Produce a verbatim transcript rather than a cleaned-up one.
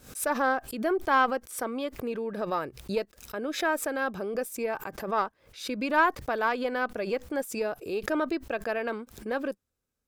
सः इदं तावत् सम्यक् निरूढवान् यत् अनुशासनभङ्गस्य अथवा शिबिरात् पलायन प्रयत्नस्य एकमपि प्रकरणं न वृत्तम्।